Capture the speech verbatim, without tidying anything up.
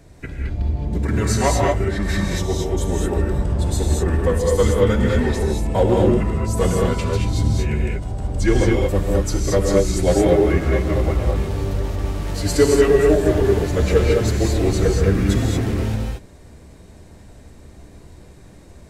Например, света, решившие исходных условиях с высокой гравитацией, стали тонанее, а уровни стали значительно сильнее. Дело в концентрации кислорода и гравитации. Система Фокуса изначально использовалась как гравитация.